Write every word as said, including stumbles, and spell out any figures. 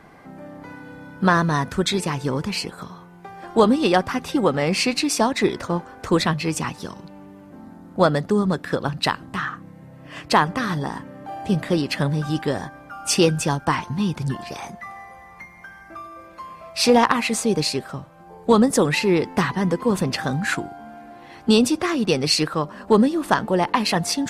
妈妈涂指甲油的时候，我们也要她替我们十只小指头涂上指甲油。我们多么渴望长大，长大了便可以成为一个千娇百媚的女人。十来二十岁的时候，我们总是打扮得过分成熟，年纪大一点的时候，我们又反过来爱上青春